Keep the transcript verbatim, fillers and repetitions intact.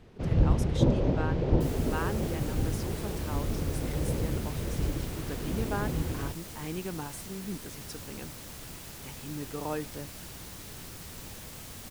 drin ausgestiegen waren, waren miteinander so vertraut, dass Christian offensichtlich guter Dinge war, den Abend einigermaßen hinter sich zu bringen. Der Himmel grollte.